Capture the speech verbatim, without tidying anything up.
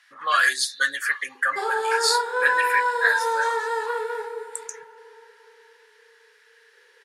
employees benefiting companies benefit as well.